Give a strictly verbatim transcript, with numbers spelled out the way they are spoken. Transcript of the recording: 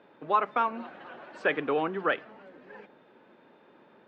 Water fountain, second door on your right.